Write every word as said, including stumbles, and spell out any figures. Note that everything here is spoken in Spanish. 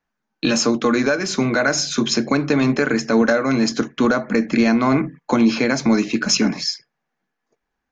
Las autoridades húngaras subsecuentemente restauraron la estructura pre-Trianón con ligeras modificaciones.